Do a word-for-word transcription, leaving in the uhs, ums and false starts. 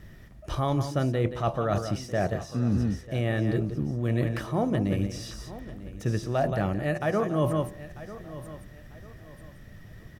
Palm Sunday paparazzi status. Mm-hmm. And when it culminates to this letdown, and I don't know if